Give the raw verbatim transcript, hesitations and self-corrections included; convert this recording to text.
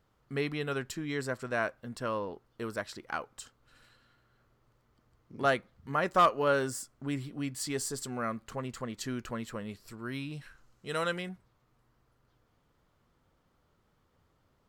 maybe another two years after that until it was actually out. Like, my thought was we'd, we'd see a system around twenty twenty-two, twenty twenty-three. You know what I mean?